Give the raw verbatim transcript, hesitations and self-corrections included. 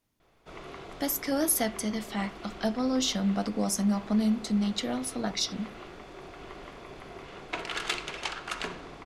Pascoe accepted the fact of evolution but was an opponent to natural selection.